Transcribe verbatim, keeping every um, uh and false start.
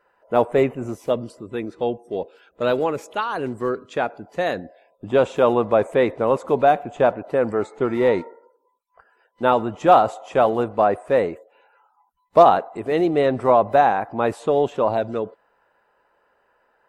Now faith is the substance of things hoped for. But I want to start in ver- chapter ten. The just shall live by faith. Now let's go back to chapter ten, verse thirty-eight. Now the just shall live by faith. But if any man draw back, my soul shall have no